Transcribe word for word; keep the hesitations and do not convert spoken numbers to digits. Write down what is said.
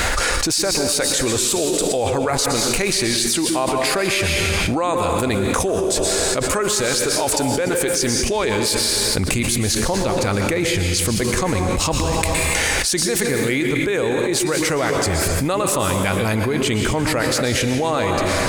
to settle sexual assault or harassment cases through arbitration rather than in court, a process that often benefits employers and keeps misconduct allegations from becoming public. Significantly, the bill is retroactive, nullifying that language in contracts nationwide,